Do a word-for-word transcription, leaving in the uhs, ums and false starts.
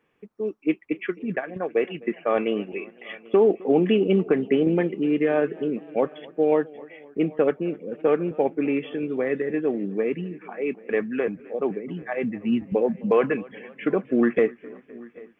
to it, it should be done in a very discerning way. So only in containment areas, in hotspots, in certain certain populations where there is a very high prevalence or a very high disease bur- burden, should a pool test